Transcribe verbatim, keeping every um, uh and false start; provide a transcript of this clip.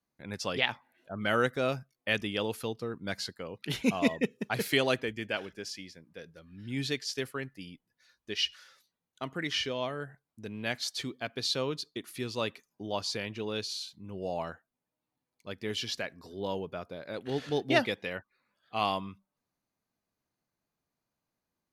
and it's like yeah. America, add the yellow filter, Mexico. Um, I feel like they did that with this season. The the music's different. The the sh- I'm pretty sure the next two episodes it feels like Los Angeles noir. Like there's just that glow about that. We'll we'll, we'll yeah. get there. Um,